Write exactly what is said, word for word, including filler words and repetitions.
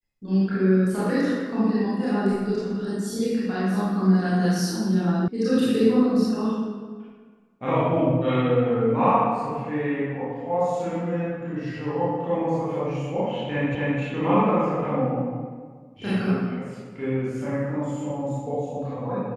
Donc, euh, ça peut être complémentaire avec d'autres pratiques, par exemple comme la natation. Bien. Et toi, tu fais quoi comme sport? Alors bon, euh, là, ça fait quoi, trois semaines que je recommence à faire du sport. J'étais un, un petit peu malade à un certain moment. J'ai fait D'accord. presque cinq ans sans sport, sans travail.